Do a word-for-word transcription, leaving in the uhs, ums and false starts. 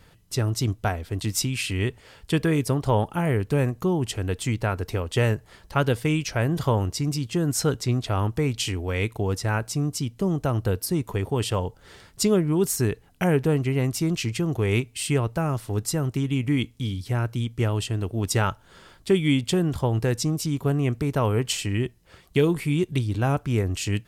将近 百分之七十， 这对总统埃尔段构成了巨大的挑战。他的非传统经济政策经常被指为国家经济动荡的罪魁祸首。尽管如此，埃尔段仍然坚持认为需要大幅降低利率，以压低飙升的物价。这与正统的经济观念背道而驰。由于里拉贬值，